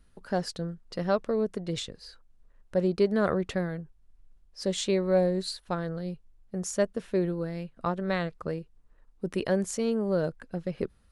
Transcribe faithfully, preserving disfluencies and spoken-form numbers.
custom to help her with the dishes, but he did not return. So she arose finally and set the food away automatically with the unseeing look of a hypocrite.